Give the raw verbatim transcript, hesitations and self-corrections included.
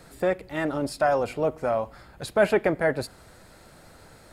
Thick and unstylish look though, especially compared to